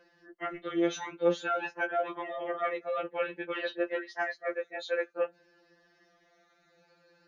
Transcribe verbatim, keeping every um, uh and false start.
Antonio Santos se ha destacado como organizador político y especialista en estrategias electorales.